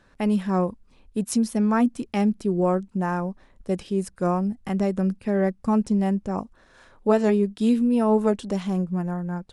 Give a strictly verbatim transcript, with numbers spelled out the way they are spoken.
Anyhow, it seems a mighty empty world now that he is gone, and I don't care a continental whether you give me over to the hangman or not.